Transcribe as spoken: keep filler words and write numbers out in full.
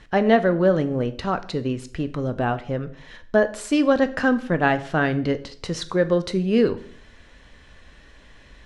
I never willingly talk to these people about him, but see what a comfort I find it to scribble to you.